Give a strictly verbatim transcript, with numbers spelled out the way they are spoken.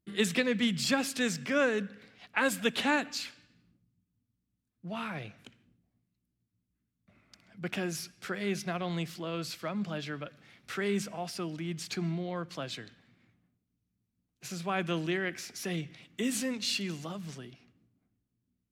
is going to be just as good as the catch. Why? Because praise not only flows from pleasure, but praise also leads to more pleasure. This is why the lyrics say, "Isn't she lovely?"